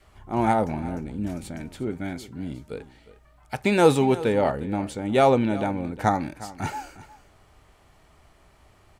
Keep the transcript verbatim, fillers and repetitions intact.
I don't have one. You know what I'm saying? Too advanced for me, but I think those are what they are. You know what I'm saying? Y'all let me know down below in the comments.